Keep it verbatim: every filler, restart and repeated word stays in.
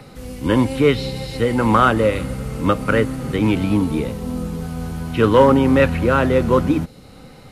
Në-nqeshse në male më pret dhe një lindje, qëlloni me fjale godit.